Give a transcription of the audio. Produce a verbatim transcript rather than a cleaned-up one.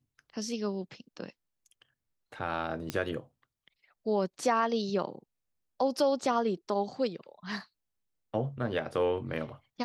它是一个物品，对。它你家里有？我家里有，欧洲家里都会有。哦，那亚洲没有吗？